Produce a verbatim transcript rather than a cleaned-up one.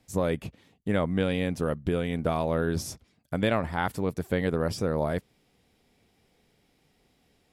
like, you know, millions or a billion dollars, and they don't have to lift a finger the rest of their life.